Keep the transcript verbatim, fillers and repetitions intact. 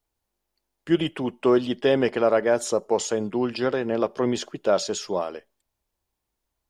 Più di tutto egli teme che la ragazza possa indulgere nella promiscuità sessuale.